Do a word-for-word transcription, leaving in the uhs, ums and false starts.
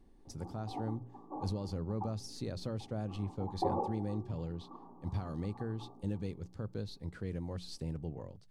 to the classroom, as well as a robust C S R strategy focusing on three main pillars: empower makers, innovate with purpose, and create a more sustainable world.